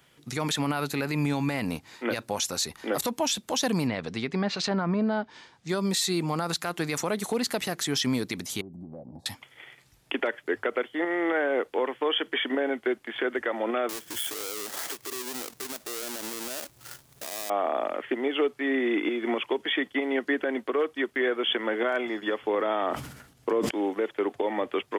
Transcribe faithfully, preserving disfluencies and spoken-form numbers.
Δυόμιση μονάδες δηλαδή μειωμένη ναι. η απόσταση. Ναι. Αυτό πώς, πώς ερμηνεύεται? Γιατί μέσα σε ένα μήνα δυόμιση μονάδες κάτω η διαφορά και χωρίς κάποια αξιοσημείωτη επιτυχία την κυβέρνηση. Κοιτάξτε, καταρχήν ορθώς επισημαίνεται τις έντεκα μονάδες της, πριν από ένα μήνα. Α, θυμίζω ότι η δημοσκόπηση εκείνη η οποία ήταν η πρώτη η οποία έδωσε μεγάλη διαφορά πρώτου δεύτερου κόμματος